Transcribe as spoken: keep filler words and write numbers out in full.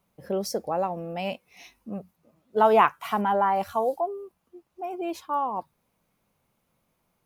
คือรู้สึกว่าเราไม่เราอยากทำอะไรเขาก็ไม่ได้ชอบ